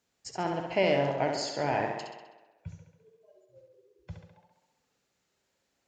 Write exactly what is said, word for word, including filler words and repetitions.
on the Pale are described.